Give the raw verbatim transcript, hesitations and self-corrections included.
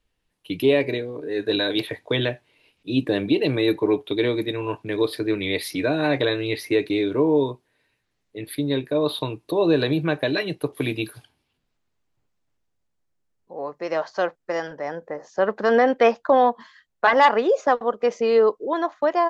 que queda, creo, eh, de la vieja escuela. Y también es medio corrupto, creo que tiene unos negocios de universidad, que la universidad quebró. En fin y al cabo son todos de la misma calaña estos políticos. Oh, pero sorprendente, sorprendente, es como para la risa, porque si uno fuera